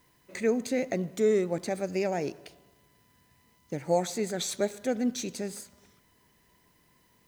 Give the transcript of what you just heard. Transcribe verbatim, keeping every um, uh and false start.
cruelty and do whatever they like. Their horses are swifter than cheetahs.